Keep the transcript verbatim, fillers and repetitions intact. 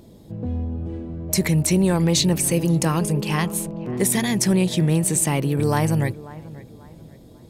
To continue our mission of saving dogs and cats, the San Antonio Humane Society relies on our